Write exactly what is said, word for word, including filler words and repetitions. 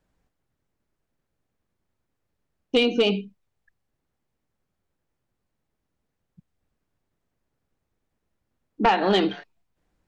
Sim, sim. Bah, não lembro.